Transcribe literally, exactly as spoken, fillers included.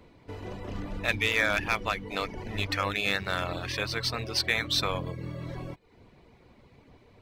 And they uh, have like no Newtonian uh, physics in this game, so